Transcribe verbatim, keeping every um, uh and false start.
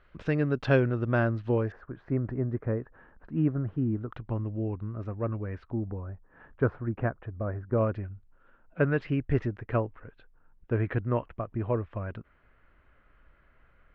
something in the tone of the man's voice which seemed to indicate that even he looked upon the warden as a runaway schoolboy, just recaptured by his guardian, and that he pitied the culprit, though he could not but be horrified at